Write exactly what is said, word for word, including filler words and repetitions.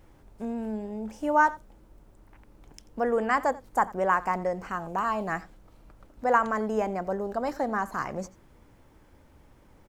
อืมพี่ว่าบอลลูนน่าจะจัดเวลาการเดินทางได้นะเวลามาเรียนเนี่ยบอลลูนก็ไม่เคยมาสายไม่